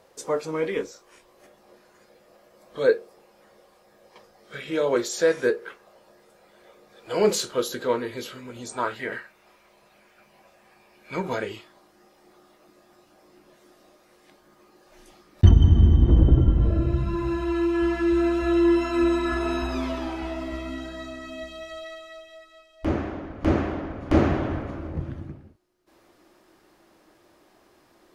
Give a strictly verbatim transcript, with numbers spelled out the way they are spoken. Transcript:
spark some ideas. But, but he always said that no one's supposed to go into his room when he's not here. Nobody.